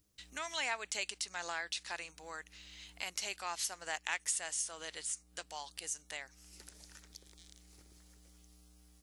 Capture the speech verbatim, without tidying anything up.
Normally I would take it to my large cutting board and take off some of that excess so that it's the bulk isn't there.